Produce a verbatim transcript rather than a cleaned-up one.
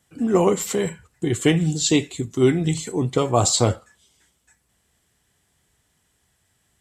Läufe befinden sich gewöhnlich unter Wasser.